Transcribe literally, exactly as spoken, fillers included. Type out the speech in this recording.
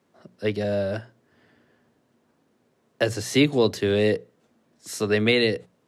like a as a sequel to it. So they made it